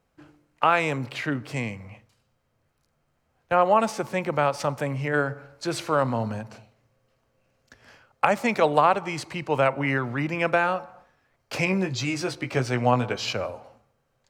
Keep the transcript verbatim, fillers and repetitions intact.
I am true king. Now, I want us to think about something here just for a moment. I think a lot of these people that we are reading about came to Jesus because they wanted a show.